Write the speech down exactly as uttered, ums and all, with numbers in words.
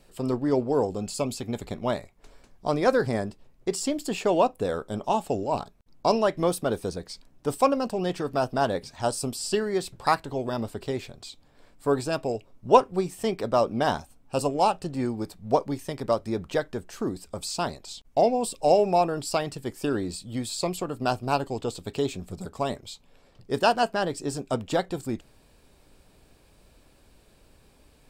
from the real world in some significant way. On the other hand, it seems to show up there an awful lot. Unlike most metaphysics, the fundamental nature of mathematics has some serious practical ramifications. For example, what we think about math has a lot to do with what we think about the objective truth of science. Almost all modern scientific theories use some sort of mathematical justification for their claims. If that mathematics isn't objectively